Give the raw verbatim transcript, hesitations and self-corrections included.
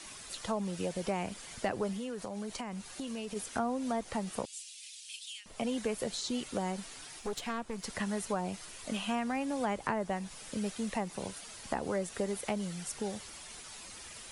told me the other day that when he was only ten, he made his own lead pencil, picking up any bits of sheet lead which happened to come his way, and hammering the lead out of them and making pencils that were as good as any in the school.